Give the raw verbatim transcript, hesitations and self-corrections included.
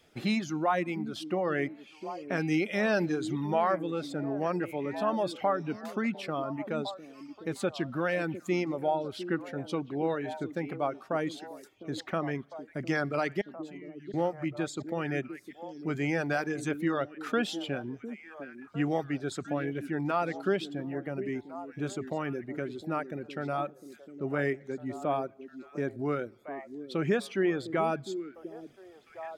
He's writing the story, and the end is marvelous and wonderful. It's almost hard to preach on because it's such a grand theme of all of Scripture and so glorious to think about Christ is coming again. But I guarantee you, you won't be disappointed with the end. That is, if you're a Christian, you won't be disappointed. If you're not a Christian, you're going to be disappointed because it's not going to turn out the way that you thought it would. So history is God's